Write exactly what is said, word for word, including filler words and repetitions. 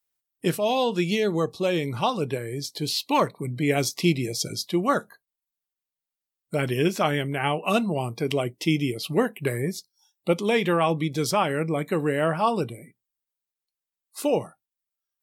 If all the year were playing holidays, to sport would be as tedious as to work. That is, I am now unwanted like tedious work-days, but later I'll be desired like a rare holiday. Four.